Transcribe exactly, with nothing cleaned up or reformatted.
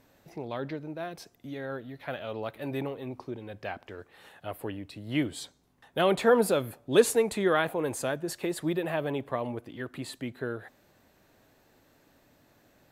Anything larger than that, you're, you're kind of out of luck, and they don't include an adapter uh, for you to use. Now, in terms of listening to your iPhone inside this case, we didn't have any problem with the earpiece speaker.